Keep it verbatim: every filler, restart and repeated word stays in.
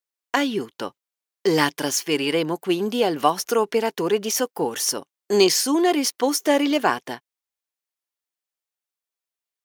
Aiuto. La trasferiremo quindi al vostro operatore di soccorso. Nessuna risposta rilevata.